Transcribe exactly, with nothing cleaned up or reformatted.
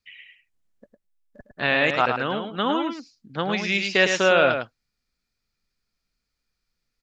É, cara, não, não, não existe essa,